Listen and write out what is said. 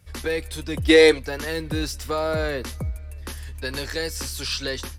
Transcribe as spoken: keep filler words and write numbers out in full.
Back to the game, dein Ende ist weit. Deine Rest ist so schlecht,